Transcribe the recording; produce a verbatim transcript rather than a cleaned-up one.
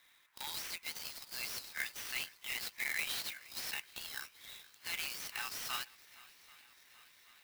Ultimately, Lucifer and Satan has perished through insomnia. That is, our sun